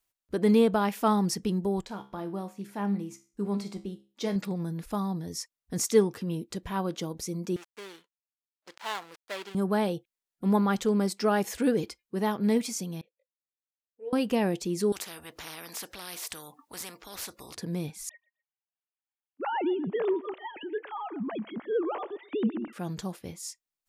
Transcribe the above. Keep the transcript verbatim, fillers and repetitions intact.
but the nearby farms had been bought up by wealthy families who wanted to be gentlemen farmers and still commute to power jobs in D C. The town was fading away, and one might almost drive through it without noticing it. Roy Geraghty's auto repair and supply store was impossible to miss. Front office.